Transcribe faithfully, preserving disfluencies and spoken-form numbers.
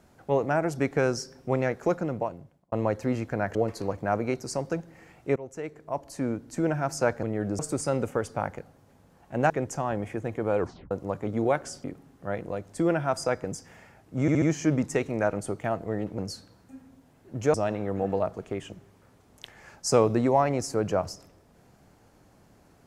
Well, it matters because when I click on a button on my three G connection, I want to like navigate to something, it'll take up to two and a half seconds when you're just to send the first packet. And that in time, if you think about it like a U X view, right? Like two and a half seconds, you, you should be taking that into account when you're just designing your mobile application. So the U I needs to adjust.